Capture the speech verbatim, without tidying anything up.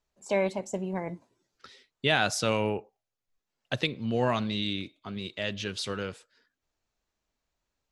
stereotypes have you heard? Yeah. So I think more on the, on the edge of sort of